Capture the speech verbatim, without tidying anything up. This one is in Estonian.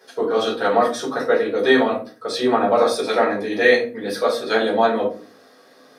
Google asutaja Mark Zuckerbergiga teemal, kas viimane varastas ära nende idee, millest kasvas välja maailma